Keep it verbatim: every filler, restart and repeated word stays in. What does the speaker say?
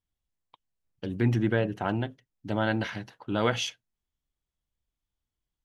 البنت دي بعدت عنك، ده معناه إن حياتك كلها وحشة.